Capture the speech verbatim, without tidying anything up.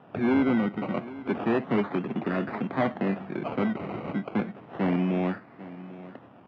Pure Microsoft, the fair posted and grabbed some pop-off, some more.